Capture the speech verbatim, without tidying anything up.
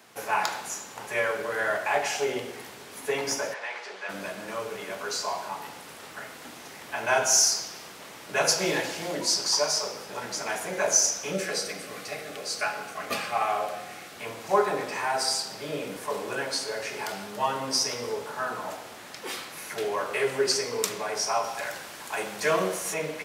the fact there were actually things that connected them that nobody ever saw coming. Right? And that's, that's been a huge success of Linux, and I think that's interesting from a technical standpoint, how important it has been for Linux to actually have one single kernel for every single device out there. I don't think